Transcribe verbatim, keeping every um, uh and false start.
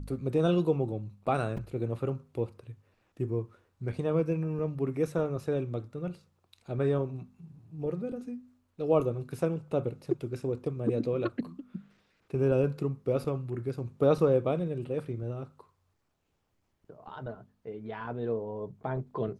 tu- metían algo como con pan adentro, que no fuera un postre. Tipo, imagina meter una hamburguesa, no sé, del McDonald's, a medio m- morder así. Lo guardan, aunque sea en un tupper. Siento que esa cuestión me haría todo el asco. Tener adentro un pedazo de hamburguesa, un pedazo de pan en el refri, me da asco. No, no, eh, ya, pero pan con